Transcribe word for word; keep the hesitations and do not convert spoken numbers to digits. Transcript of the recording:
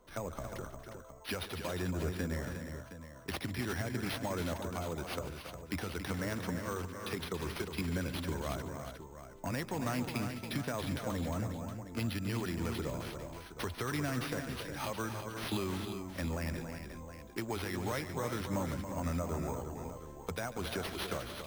helicopter, just to bite into the thin air. Its computer had to be smart enough to pilot itself, because a command from Earth takes over fifteen minutes to arrive. On April nineteenth, two thousand twenty-one, Ingenuity lifted off. For thirty-nine seconds, it hovered, flew, and landed. It was a Wright brothers moment on another world. But that was just the start.